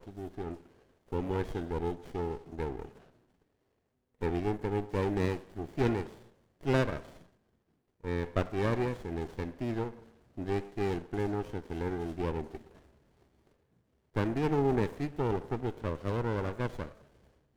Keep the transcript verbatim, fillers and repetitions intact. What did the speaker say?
Constitución, como es el derecho de huelga. Evidentemente hay unas instrucciones claras eh, partidarias en el sentido de que el pleno se celebre el día veinticuatro. También hubo un escrito de los propios trabajadores de la casa